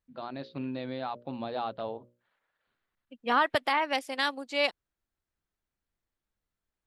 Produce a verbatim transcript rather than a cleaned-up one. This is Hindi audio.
गाने सुनने में आपको मजा आता हो। यार पता है वैसे ना मुझे